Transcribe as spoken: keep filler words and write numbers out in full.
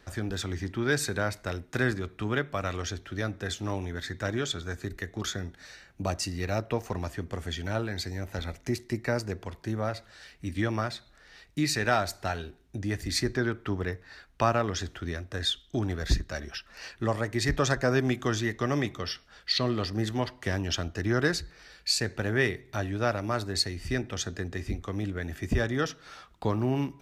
La acción de solicitudes será hasta el tres de octubre para los estudiantes no universitarios, es decir, que cursen bachillerato, formación profesional, enseñanzas artísticas, deportivas, idiomas, y será hasta el diecisiete de octubre para los estudiantes universitarios. Los requisitos académicos y económicos son los mismos que años anteriores. Se prevé ayudar a más de seiscientos setenta y cinco mil beneficiarios con un